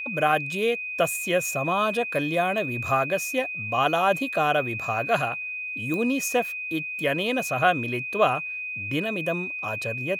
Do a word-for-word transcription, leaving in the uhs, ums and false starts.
पञ्जाब् राज्ये तस्य समाजकल्याणविभागस्य बालाधिकारविभागः यूनिसेफ् इत्यनेन सह मिलित्वा दिनमिदम् आचर्यते।